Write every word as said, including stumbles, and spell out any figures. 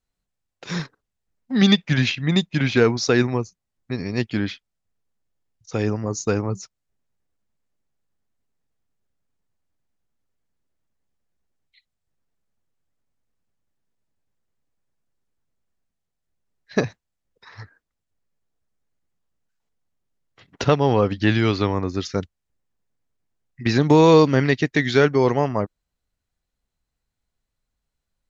Minik gülüş. Minik gülüş ya, bu sayılmaz. Minik gülüş. Sayılmaz, sayılmaz. Tamam abi, geliyor o zaman hazırsan. Bizim bu memlekette güzel bir orman var.